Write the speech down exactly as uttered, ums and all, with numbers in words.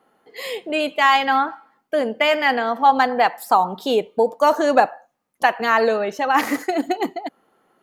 ดีใจเนาะตื่นเต้นอะเนาะพอมันแบบสองขีดปุ๊บก็คือแบบจัดงานเลยใช่ปะ